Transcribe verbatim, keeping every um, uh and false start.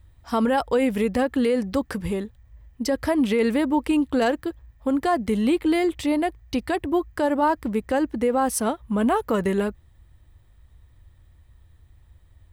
हमरा ओहि वृद्धक लेल दुख भेल जखन रेलवे बुकिंग क्लर्क हुनका दिल्लीक लेल ट्रेनक टिकट बुक करबाक विकल्प देबासँ मना कऽ देलक।